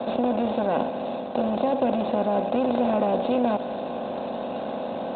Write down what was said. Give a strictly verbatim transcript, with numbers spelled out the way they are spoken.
प्रश्न दुसरा, तुमच्या परिसरातील झाडाची नावे